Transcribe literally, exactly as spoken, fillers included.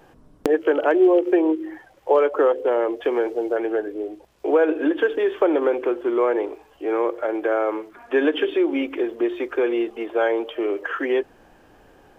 It's an annual thing all across um, Turkmenistan and the Grenadines. Well, literacy is fundamental to learning, you know, and um, the Literacy Week is basically designed to create